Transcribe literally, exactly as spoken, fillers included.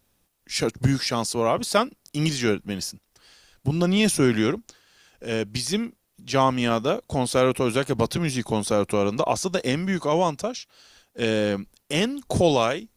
büyük şansı var abi. Sen İngilizce öğretmenisin. Bunu da niye söylüyorum? Ee, bizim camiada, konservatuvar, özellikle Batı müziği konservatuvarında aslında en büyük avantaj e, en kolay